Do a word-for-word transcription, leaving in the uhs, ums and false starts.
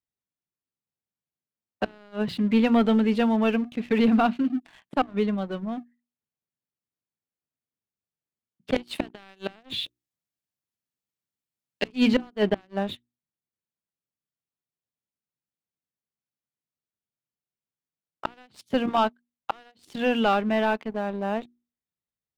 Eee, şimdi bilim adamı diyeceğim, umarım küfür yemem. Tamam, bilim adamı. Keşfederler. E, icat ederler. Araştırmak, araştırırlar, merak ederler.